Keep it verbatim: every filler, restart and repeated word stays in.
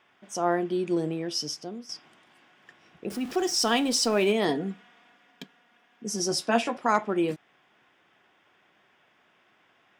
That's are indeed linear systems. If we put a sinusoid in, this is a special property of